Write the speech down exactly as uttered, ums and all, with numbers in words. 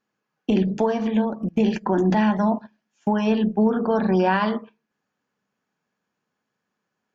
El pueblo del condado fue el burgo real